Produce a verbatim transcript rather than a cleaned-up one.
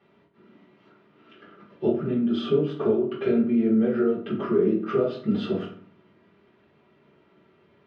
Opening the source code can be a measure to create trust in software.